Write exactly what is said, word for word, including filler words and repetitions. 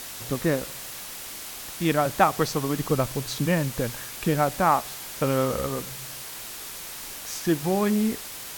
che in realtà, questo ve lo dico da consulente, che in realtà eh, se voi